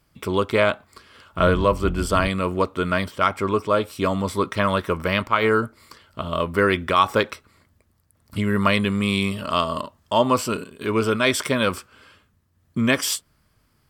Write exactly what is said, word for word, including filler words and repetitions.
to look at. I love the design of what the Ninth Doctor looked like. He almost looked kind of like a vampire, uh, very gothic. He reminded me uh, almost, a, it was a nice kind of next